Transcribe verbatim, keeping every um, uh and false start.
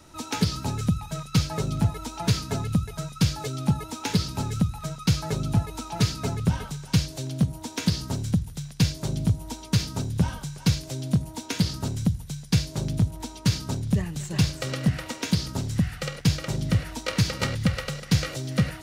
Danza.